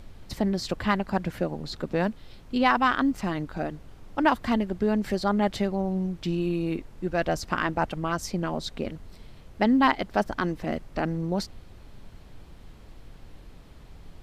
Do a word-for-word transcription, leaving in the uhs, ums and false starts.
findest du keine Kontoführungsgebühren, die aber anfallen können. Und auch keine Gebühren für Sondertilgungen, die über das vereinbarte Maß hinausgehen. Wenn da etwas anfällt, dann musst